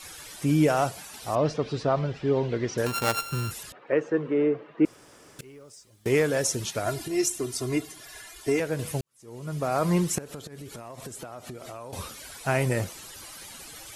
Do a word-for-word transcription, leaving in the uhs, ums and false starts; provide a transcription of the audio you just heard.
die ja aus der Zusammenführung der Gesellschaften S M G, E O S und W L S entstanden ist und somit deren Funktionen wahrnimmt. Selbstverständlich braucht es dafür auch eine